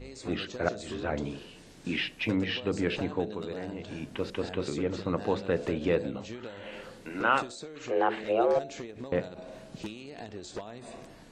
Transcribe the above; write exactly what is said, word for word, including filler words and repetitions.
Niš radiš za njih. I čim više dobijaš njihovo povjerenje i to, to, to jednostavno postajete jedno. Na, na filmu